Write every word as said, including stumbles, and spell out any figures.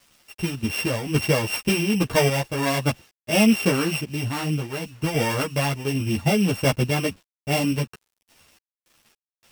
T V show, Michelle Steve, co-author of Answers Behind the Red Door, Battling the Homeless Epidemic, and the